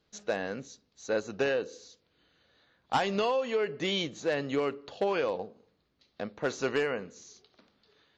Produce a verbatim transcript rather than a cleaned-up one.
stance says this, I know your deeds and your toil and perseverance,